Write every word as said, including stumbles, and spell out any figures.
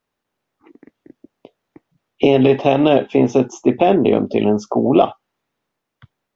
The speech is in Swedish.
Enligt henne finns ett stipendium till en skola.